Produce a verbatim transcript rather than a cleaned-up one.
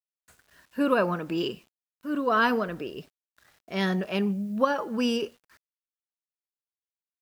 who do I want to be? Who do I want to be? And and what we